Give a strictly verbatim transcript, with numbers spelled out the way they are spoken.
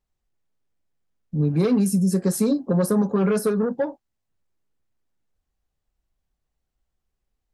Muy bien, Isis dice que sí. ¿Cómo estamos con el resto del grupo?